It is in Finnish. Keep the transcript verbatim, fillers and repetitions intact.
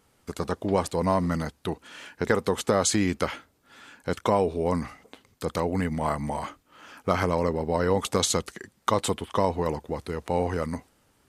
Tätä kuvastoa on ammennettu. Ja kertooko tämä siitä, että kauhu on tätä unimaailmaa lähellä oleva vai onko tässä, että katsotut kauhuelokuvat on jopa ohjannut